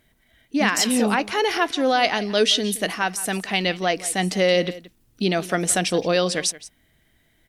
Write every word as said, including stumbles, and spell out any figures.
Yeah, and so I kind of have to rely on lotions that have some kind of like scented, you know, from essential oils or